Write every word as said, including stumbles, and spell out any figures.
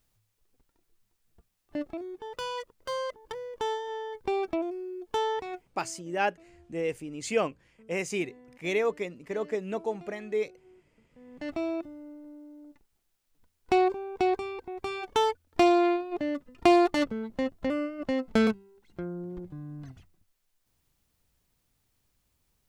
Capacidad de definición. Es decir, creo que, creo que no comprende